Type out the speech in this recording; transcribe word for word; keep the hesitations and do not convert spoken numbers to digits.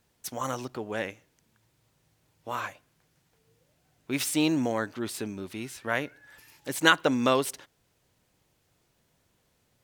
want to look away. Why? We've seen more gruesome movies, right? It's not the most